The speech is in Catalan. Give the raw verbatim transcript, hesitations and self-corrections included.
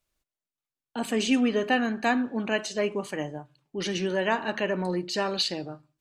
Afegiu-hi de tant en tant un raig d'aigua freda, us ajudarà a caramel·litzar la ceba.